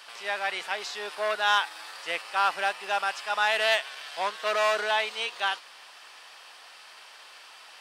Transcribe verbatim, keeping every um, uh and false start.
立ち上がり最終コーナー、チェッカーフラッグが待ち構える。コントロールラインにが